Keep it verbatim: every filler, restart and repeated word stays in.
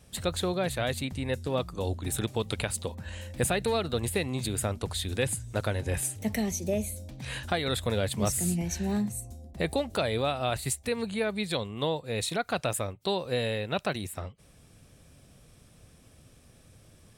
視覚障害者 アイシーティー ネットワークがお送りするポッドキャストサイトワールドにせんにじゅうさん特集です。中根です。高橋です。はい、よろしくお願いします。よろしくお願いします。え今回はシステムギアビジョンの白方さんと、えー、ナタリーさん